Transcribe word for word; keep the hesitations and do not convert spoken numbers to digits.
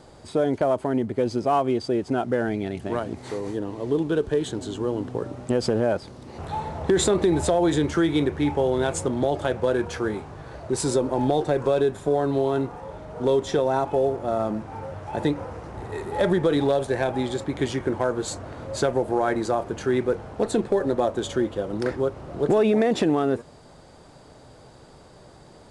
Southern California because it's obviously it's not bearing anything. Right, so you know, a little bit of patience is real important. Yes, it has. Here's something that's always intriguing to people, and that's the multi-budded tree. This is a, a multi-budded four in one low chill apple. Um, I think everybody loves to have these just because you can harvest several varieties off the tree, but what's important about this tree, Kevin? What, what, what's well, important? You mentioned one of the